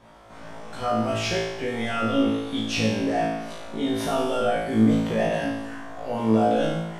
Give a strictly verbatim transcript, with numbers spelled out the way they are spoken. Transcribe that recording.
karmaşık dünyanın içinde insanlara ümit veren, onların